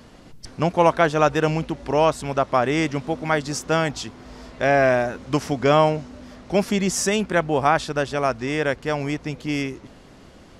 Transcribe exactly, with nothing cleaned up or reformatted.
Não colocar a geladeira muito próximo da parede, um pouco mais distante é, do fogão. Conferir sempre a borracha da geladeira, que é um item que